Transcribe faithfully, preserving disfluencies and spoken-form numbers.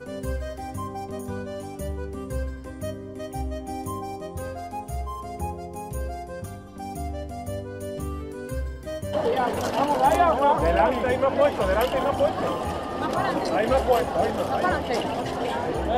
Vamos, vaya, vamos. Delante, ahí no puesto, delante, ahí no puesto. Ahí no puesto, ahí no.